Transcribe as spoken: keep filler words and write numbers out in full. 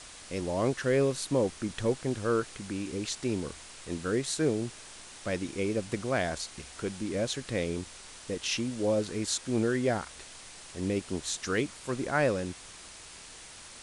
A long trail of smoke betokened her to be a steamer, and very soon, by the aid of the glass, it could be ascertained that she was a schooner yacht, and making straight for the island